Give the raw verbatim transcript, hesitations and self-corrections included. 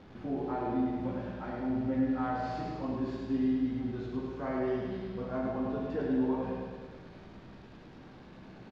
before I leave, I know many are sick on this day, even this Good Friday, but I want to tell you